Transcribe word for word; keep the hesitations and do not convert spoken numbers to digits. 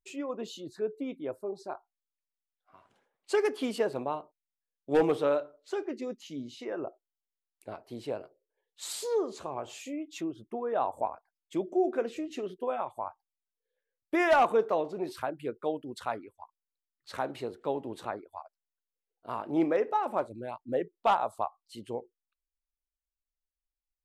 虚有的洗车地点分散啊，这个体现什么？我们说这个就体现了啊，体现了市场需求是多样化的，就顾客的需求是多样化的，必然会导致你产品高度差异化，产品是高度差异化的啊，你没办法怎么样？没办法集中。